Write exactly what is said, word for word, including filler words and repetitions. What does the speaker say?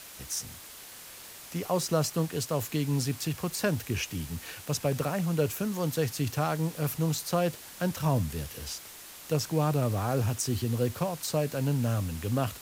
Die Auslastung ist auf gegen siebzig Prozent gestiegen, was bei dreihundertfünfundsechzig Tagen Öffnungszeit ein Traumwert ist. Das Guarda Wal hat sich in Rekordzeit einen Namen gemacht